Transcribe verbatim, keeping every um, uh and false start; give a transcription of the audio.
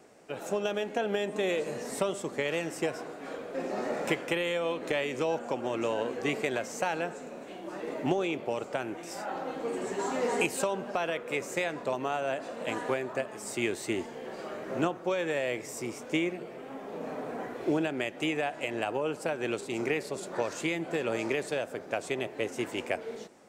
Fundamentalmente son sugerencias que creo que hay dos, como lo dije en la sala, muy importantes y son para que sean tomadas en cuenta sí o sí. No puede existir una metida en la bolsa de los ingresos corrientes, de los ingresos de afectación específica.